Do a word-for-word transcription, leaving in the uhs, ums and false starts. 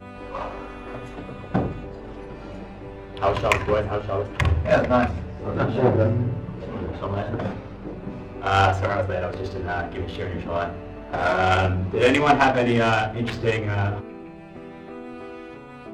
How shall it? Go ahead, how shall it? Yeah, nice. I'm not sure. Uh, sorry I was late, I was just in uh, giving sharing your shot. Um, did anyone have any uh, interesting uh,